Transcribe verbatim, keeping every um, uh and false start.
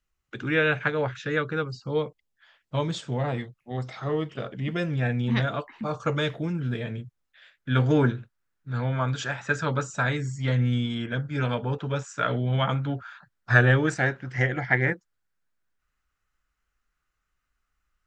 بتقولي على حاجة وحشية وكده، بس هو هو مش في وعيه، هو تحول تقريبا يعني ما أق- أقرب ما يكون ل- يعني لغول. إن هو ما عندوش إحساس، هو بس عايز يعني يلبي رغباته بس، أو هو عنده هلاوس، ساعات بتهيأ له حاجات.